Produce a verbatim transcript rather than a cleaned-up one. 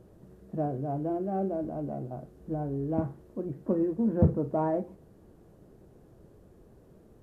tra la la la la la la la la la, olisiko joku soto tai